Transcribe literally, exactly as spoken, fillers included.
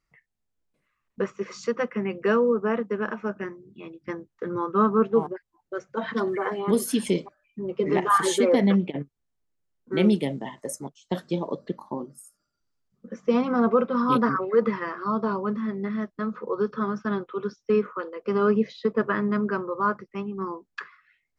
بس في الشتاء كان الجو برد بقى، فكان يعني كان الموضوع برضو اه. ب- بستحرم بقى يعني. بصي في ان كده ده لا، في الشتاء عذاب. نامي جنب نامي مم. جنبها تسمعش تاخديها اوضتك خالص. بس يعني ما انا برضو هقعد يعني اعودها هقعد اعودها انها تنام في اوضتها مثلا طول الصيف ولا كده، واجي في الشتاء بقى ننام جنب بعض تاني، ما هو